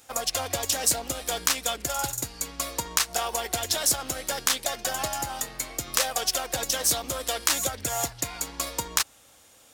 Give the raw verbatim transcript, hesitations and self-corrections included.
Девочка, качай со мной как никогда. Давай качай со мной как никогда. Девочка, качай со мной как никогда.